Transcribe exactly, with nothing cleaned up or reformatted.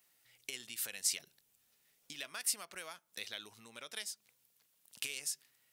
el diferencial. Y la máxima prueba es la luz número tres, que es